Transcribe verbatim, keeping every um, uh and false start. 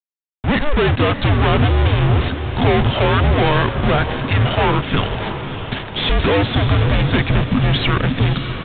Written by Doctor Robin Mills, called Hard Noir Black in Horror Films. She's also the executive producer, I think.